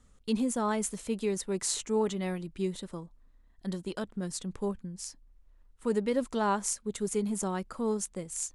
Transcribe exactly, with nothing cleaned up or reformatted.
In his eyes the figures were extraordinarily beautiful, and of the utmost importance, for the bit of glass which was in his eye caused this.